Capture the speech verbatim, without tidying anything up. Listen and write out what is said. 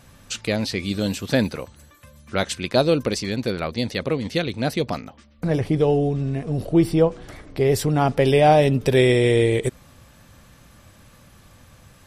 que han seguido en su centro. Lo ha explicado el presidente de la Audiencia Provincial, Ignacio Pando. Han elegido un, un juicio que es una pelea entre